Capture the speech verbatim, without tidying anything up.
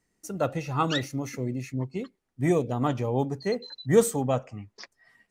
سم دا پیش همه شما شاهدی شما که بیا دما جواب بده بیا صحبت کنیم